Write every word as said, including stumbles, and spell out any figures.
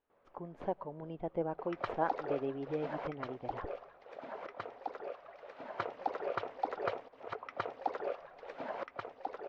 Hezkuntza komunitate bakoitza bere bidea egiten ari dela.